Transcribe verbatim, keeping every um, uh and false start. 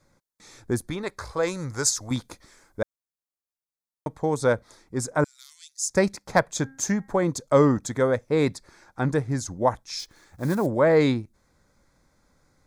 There's been a claim this week that Ramaphosa is allowing State Capture two point oh to go ahead under his watch. And in a way,